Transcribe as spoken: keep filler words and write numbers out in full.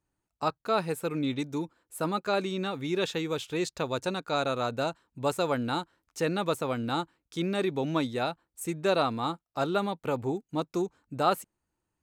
ಅಕ್ಕ ಹೆಸರು ನೀಡಿದ್ದು ಸಮಕಾಲೀನ ವೀರಶೈವ ಶ್ರೇಷ್ಠ ವಚನಕಾರರಾದ ಬಸವಣ್ಣ, ಚೆನ್ನಬಸವಣ್ಣ, ಕಿನ್ನರಿ ಬೊಮ್ಮಯ್ಯ, ಸಿದ್ದರಾಮ, ಅಲ್ಲಮಪ್ರಭು ಮತ್ತು ದಾಸಿ